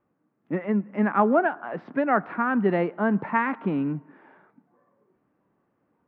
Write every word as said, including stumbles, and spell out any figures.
And, and I want to spend our time today unpacking